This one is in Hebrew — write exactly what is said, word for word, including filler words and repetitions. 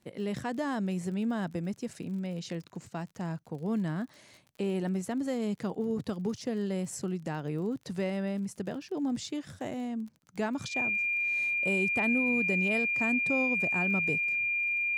לאחד המיזמים הבאמת יפים של תקופת הקורונה, למיזם הזה קראו תרבות של סולידריות, ומסתבר שהוא ממשיך גם עכשיו. איתנו דניאל קנטור ואלמה בק.